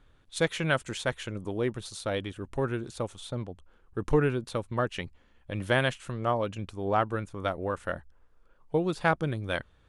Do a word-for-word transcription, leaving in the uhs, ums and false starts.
Section after section of the labor societies reported itself assembled, reported itself marching, and vanished from knowledge into the labyrinth of that warfare. What was happening there?